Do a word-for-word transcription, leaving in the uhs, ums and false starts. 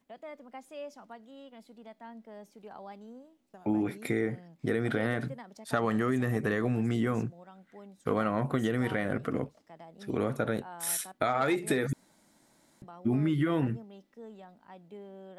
Doktor, terima kasih. Selamat pagi kerana sudi datang ke studio Awani. Uh, es que Jeremy Renner, o sea, Bon Jovi necesitaría como un millón. Pero bueno, vamos con Jeremy Renner, pero seguro va a estar... Re... Ah, ¿viste? Un millón. Mereka yang ada